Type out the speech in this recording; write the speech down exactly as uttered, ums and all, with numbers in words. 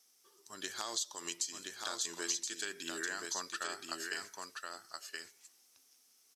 on the House Committee on the House that investigated the Iran-Contra affair. Contra affair.